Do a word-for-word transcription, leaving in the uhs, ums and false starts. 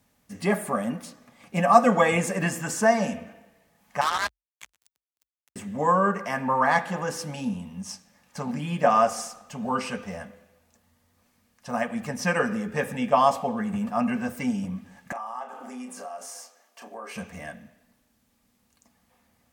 different. In other ways, it is the same. God, His word and miraculous means to lead us to worship Him. Tonight we consider the Epiphany Gospel reading under the theme, God leads us to worship Him.